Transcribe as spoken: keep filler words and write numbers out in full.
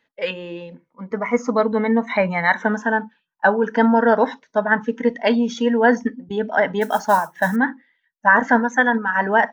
آآ كنت باحس برضه منّه في حاجة، يعني عارفة مثلًا أول كام مرّة رُحت طبعًا فكرة أي شيل وزن بيبقى بيبقى صعب فاهمة؟ فعارفة مثلًا مع الوقت